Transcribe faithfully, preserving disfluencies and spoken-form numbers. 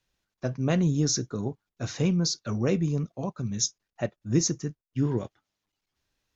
that many years ago a famous Arabian alchemist had visited Europe.